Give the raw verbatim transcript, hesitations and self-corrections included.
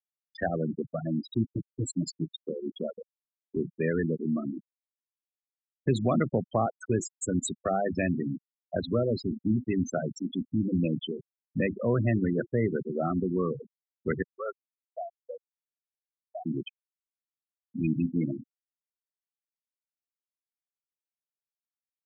challenge of buying stupid Christmas gifts for each other with very little money. His wonderful plot twists and surprise endings, as well as his deep insights into human nature, make O. Henry a favorite around the world, where his work is language. We begin.